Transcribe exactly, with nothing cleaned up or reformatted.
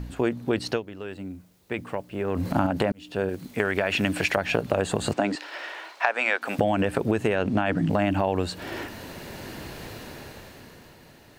So we'd, we'd still be losing big crop yield, uh, damage to irrigation infrastructure, those sorts of things. Having a combined effort with our neighbouring landholders